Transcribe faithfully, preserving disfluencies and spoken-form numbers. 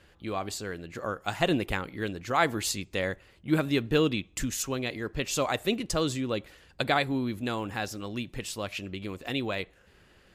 You obviously are in the or ahead in the count. You're in the driver's seat there. You have the ability to swing at your pitch. So I think it tells you, like, a guy who we've known has an elite pitch selection to begin with anyway.